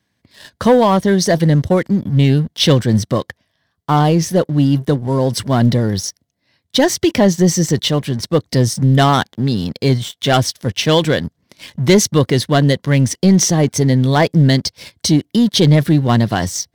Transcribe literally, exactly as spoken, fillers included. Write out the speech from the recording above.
co-authors of an important new children's book, Eyes That Weave the World's Wonders. Just because this is a children's book does not mean it's just for children. This book is one that brings insights and enlightenment to each and every one of us.